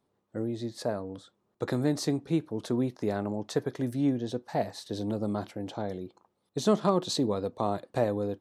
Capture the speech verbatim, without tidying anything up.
are easy to tell, but convincing people to eat the animal typically viewed as a pest is another matter entirely. It's not hard to see why the pair were the